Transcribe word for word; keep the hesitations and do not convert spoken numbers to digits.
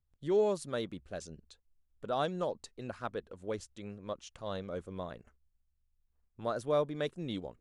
Yours may be pleasant, but I'm not in the habit of wasting much time over mine. Might as well be making a new one.